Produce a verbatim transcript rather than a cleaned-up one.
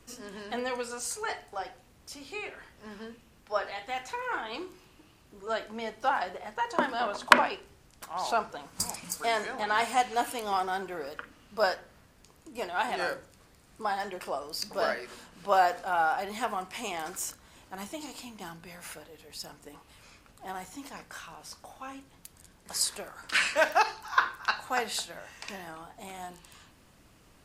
mm-hmm. and there was a slit, like, to here. Mm-hmm. But at that time, like mid-thigh, at that time I was quite oh. something. Oh, and feeling? And I had nothing on under it. But, you know, I had yeah. a, my underclothes. But, right. but uh, I didn't have on pants. And I think I came down barefooted or something. And I think I caused quite a stir. Quite a stir, you know. And